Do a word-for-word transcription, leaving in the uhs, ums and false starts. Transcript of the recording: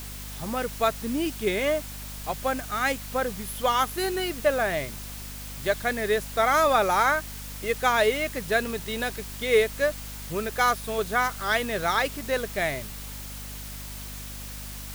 हमर पत्नीकेँ अपन आँखि पर विश्वासे नहि भेलनि जखन रेस्तरांवला एकाएक जन्मदिनक केक हुनका सोझाँ आनि राखि देलकनि।